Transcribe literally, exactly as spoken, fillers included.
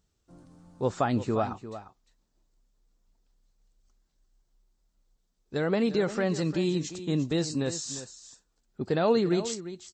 will find you out. There are many dear friends engaged in business who can only reach